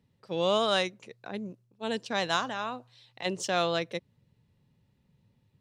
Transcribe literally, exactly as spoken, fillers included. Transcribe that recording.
cool. Like, I want to try that out. And so, like,